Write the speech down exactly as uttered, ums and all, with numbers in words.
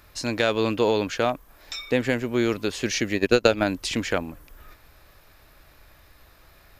Sizin qəbulunda olmuşam. Demişəm ki, bu yurdu sürüşüb gedir də, mən tikmişəm.